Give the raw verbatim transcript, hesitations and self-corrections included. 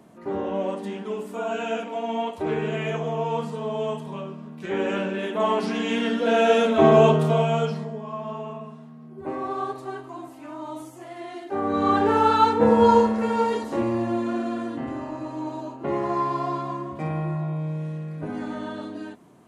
Quand il nous fait montrer aux autres quel évangile est notre joie, notre confiance est dans l'amour que Dieu nous porte.